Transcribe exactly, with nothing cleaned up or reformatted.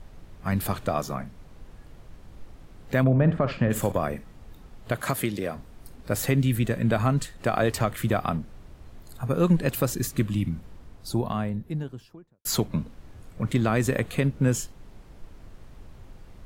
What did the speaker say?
Einfach da sein. Der Moment war schnell vorbei. Der Kaffee leer, das Handy wieder in der Hand, der Alltag wieder an. Aber irgendetwas ist geblieben. So ein inneres Schulterzucken und die leise Erkenntnis,